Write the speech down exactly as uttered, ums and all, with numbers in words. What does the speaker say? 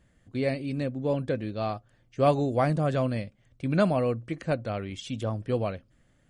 K I A နဲ့ပူးပေါင်းတပ်တွေကရွာကိုဝိုင်းထားကြောင်းနဲ့ဒီမနက်မှာတော့ပစ်ခတ်တာတွေရှိကြောင်းပြောပါတယ်